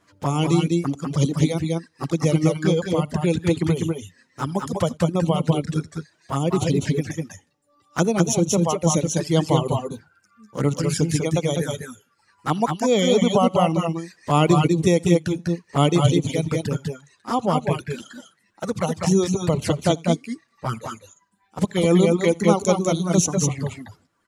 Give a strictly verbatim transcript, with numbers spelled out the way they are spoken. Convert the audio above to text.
പാടി നമുക്ക് ഫലിപ്പിക്കാൻ നമുക്ക് ജനങ്ങൾക്ക് പാട്ട് കേൾപ്പിക്കുമ്പോഴേ നമുക്ക് പറ്റുന്ന പാട്ട് എടുത്ത് പാടി ഫലിപ്പിക്കണ്ടേ. അതിനനുസരിച്ച് പാട്ട് സെലക്ട് ചെയ്യാൻ പാടും. ഓരോരുത്തരും ശ്രദ്ധിക്കേണ്ട കാര്യമാണ്. നമുക്ക് ഏത് പാട്ടാണ് പാടി വൃത്തിയാക്കിയിട്ട് പാടി ഫലിപ്പിക്കാൻ പറ്റുക ആ പാട്ട് എടുക്കുക. അത് പ്രാക്ടീസ് ചെയ്ത് പെർഫെക്റ്റ് ആക്കി പാടുക. അപ്പൊ കേൾക്കുന്ന ആൾക്കാർക്ക് നല്ല സന്തോഷം.